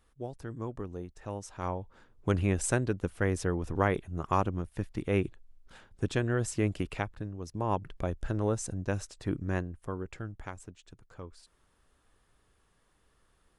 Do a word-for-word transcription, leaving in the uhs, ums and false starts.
Walter Moberly tells how, when he ascended the Fraser with Wright in the autumn of fifty-eight, the generous Yankee captain was mobbed by penniless and destitute men for return passage to the coast.